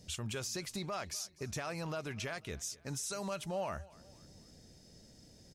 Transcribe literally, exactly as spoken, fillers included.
from just sixty bucks, Italian leather jackets, and so much more.